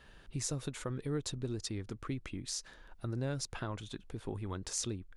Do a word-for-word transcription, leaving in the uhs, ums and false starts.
He suffered from irritability of the prepuce, and the nurse powdered it before he went to sleep.